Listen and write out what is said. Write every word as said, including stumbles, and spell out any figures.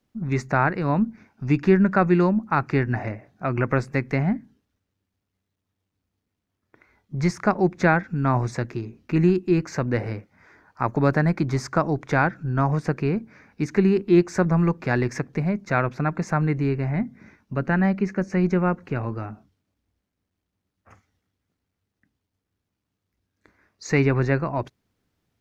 विस्तार एवं विकीर्ण का विलोम आकीर्ण है। अगला प्रश्न देखते हैं। जिसका उपचार न हो सके के लिए एक शब्द है। आपको बताना है कि जिसका उपचार न हो सके, इसके लिए एक शब्द हम लोग क्या लिख सकते हैं। चार ऑप्शन आपके सामने दिए गए हैं, बताना है कि इसका सही जवाब क्या होगा। सही जवाब हो जाएगा ऑप्शन